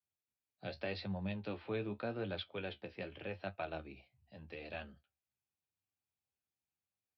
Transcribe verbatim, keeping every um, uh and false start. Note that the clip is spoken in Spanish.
Hasta ese momento fue educado en la Escuela Especial Reza Pahlaví, en Teherán.